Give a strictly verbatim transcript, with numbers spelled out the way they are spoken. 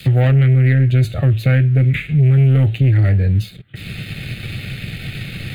war memorial just outside the Munlo Quay Highlands.